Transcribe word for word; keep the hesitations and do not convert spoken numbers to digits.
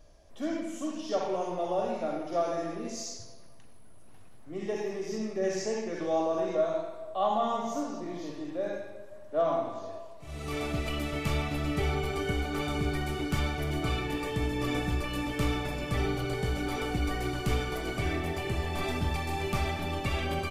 Tüm suç yapılanmalarıyla mücadelemiz, milletimizin destek ve dualarıyla amansız bir şekilde devam edecek.